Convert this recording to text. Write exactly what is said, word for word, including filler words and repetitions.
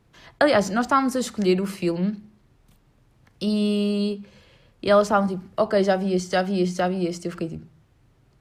Aliás, nós estávamos a escolher o filme e, e elas estavam tipo, ok, já vi este, já vi este, já vi este. Eu fiquei tipo,